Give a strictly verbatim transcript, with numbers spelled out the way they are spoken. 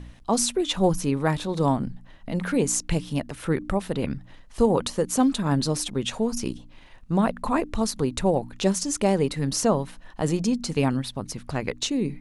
Ostrich Horsey rattled on, and Chris, pecking at the fruit proffered him, thought that sometimes Ostrich Horsey might quite possibly talk just as gaily to himself as he did to the unresponsive Claggett Chew.